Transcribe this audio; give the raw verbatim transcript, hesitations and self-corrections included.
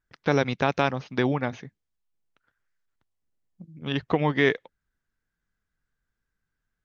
Está a la mitad Thanos de una, así. Y es como que